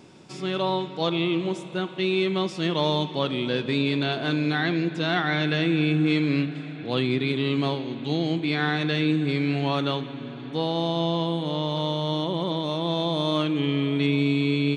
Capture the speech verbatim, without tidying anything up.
صراط المستقيم صراط الذين أنعمت عليهم غير المغضوب عليهم ولا الضالين.